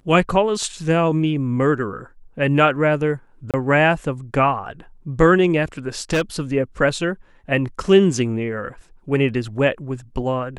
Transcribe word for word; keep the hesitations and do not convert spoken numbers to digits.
Why callest thou me murderer, and not rather the wrath of God, burning after the steps of the oppressor, and cleansing the earth when it is wet with blood?